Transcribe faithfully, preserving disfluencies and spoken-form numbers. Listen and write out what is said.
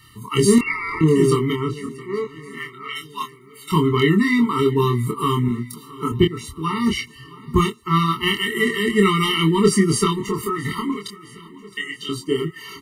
I see is a master. Call Me By Your Name. I love um, uh, Bigger Splash. But, uh, I, I, you know, and I, I want to see the Salvatore Ferragamo. He just did.